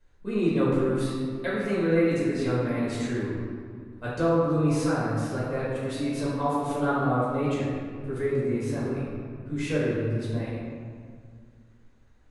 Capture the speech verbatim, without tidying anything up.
We need no proofs. Everything related to this young man is true. A dull, gloomy silence, like that which precedes some awful phenomena of nature, pervaded the assembly, who shuddered in dismay.